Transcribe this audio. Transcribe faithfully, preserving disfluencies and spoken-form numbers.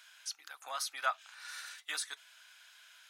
고맙습니다. 이어서